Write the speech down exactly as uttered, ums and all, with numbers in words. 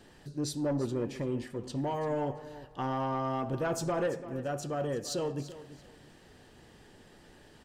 This number is going to change for tomorrow, uh, but that's about it. That's about it. So the